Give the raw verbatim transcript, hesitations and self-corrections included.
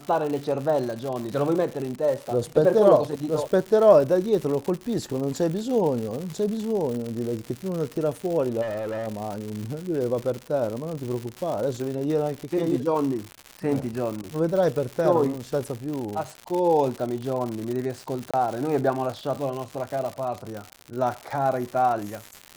stare le cervella, Johnny, te lo vuoi mettere in testa? Lo aspetterò, lo aspetterò e da dietro lo colpisco, non c'è bisogno, non c'è bisogno di, che tu non tira fuori la, la Magnum, lui va per terra, ma non ti preoccupare, adesso viene a dire anche che... Senti Johnny, senti eh, Johnny. Lo vedrai per terra, noi, non si alza più. Ascoltami Johnny, mi devi ascoltare, noi abbiamo lasciato la nostra cara patria, la cara Italia,